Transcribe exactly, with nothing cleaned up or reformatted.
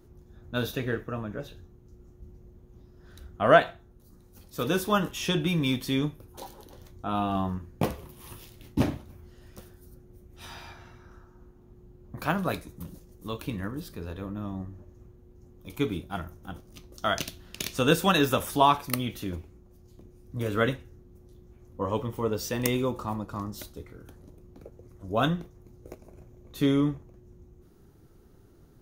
Another sticker to put on my dresser. All right. So this one should be Mewtwo. Um, I'm kind of like low-key nervous because I don't know. It could be. I don't know. I don't know. All right. So this one is the Flocked Mewtwo. You guys ready? We're hoping for the San Diego Comic-Con sticker. One, two,